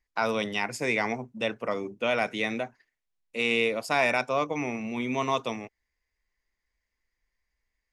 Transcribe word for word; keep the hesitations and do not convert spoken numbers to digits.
adueñarse, digamos, del producto de la tienda. Eh, o sea, era todo como muy monótono.